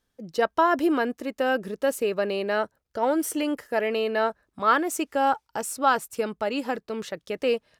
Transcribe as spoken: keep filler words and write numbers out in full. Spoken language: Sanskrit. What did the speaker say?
जपाभिमन्त्रितघृतसेवनेन कौन्सलिङ्ग् करणेन मानसिक अस्वास्थ्यं परिहर्तुं शक्यते